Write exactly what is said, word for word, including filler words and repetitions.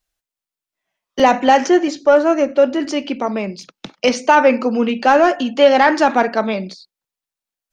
La platja disposa de tots els equipaments, està ben comunicada i té grans aparcaments.